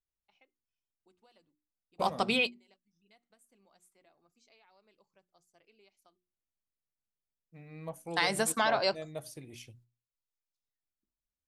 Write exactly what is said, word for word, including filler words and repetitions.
واتولدوا، يبقى الطبيعي ان لو الجينات بس المؤثره ومفيش اي عوامل اخرى تاثر، ايه اللي يحصل؟ المفروض عايزه انه اسمع يطلعوا رايك. اثنين نفس الاشي.